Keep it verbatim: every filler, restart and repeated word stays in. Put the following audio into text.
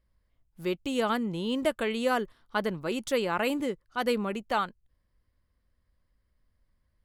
வெட்டியான் நீண்ட கழியால் அதன் வயிற்றை அறைந்து அதை மடித்தான்.